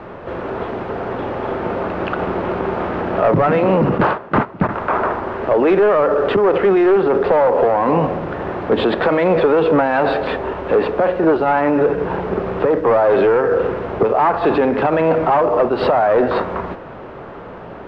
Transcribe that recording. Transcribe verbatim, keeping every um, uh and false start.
Uh, running a liter or two or three liters of chloroform, which is coming through this mask, a specially designed vaporizer with oxygen coming out of the sides